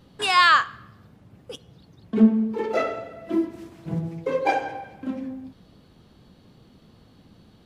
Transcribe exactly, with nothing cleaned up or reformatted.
呀，你。